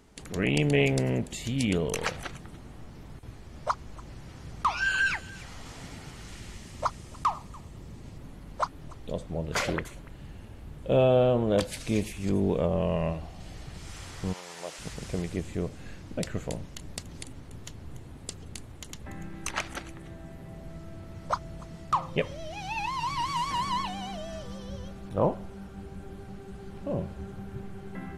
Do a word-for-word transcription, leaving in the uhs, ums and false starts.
Screaming teal. Doesn't want to shoot. Um, let's give you. Uh, what can we give you? Microphone. Yep. No? Oh.